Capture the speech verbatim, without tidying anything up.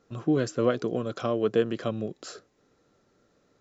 who has the right to own a car would then become moot